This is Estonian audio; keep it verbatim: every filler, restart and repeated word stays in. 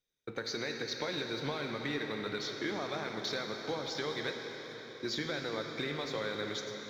Võtakse näiteks paljudes maailma piirkondades üha vähemaks jäävad puhast joogivett ja süvenevat kliima soojenemist.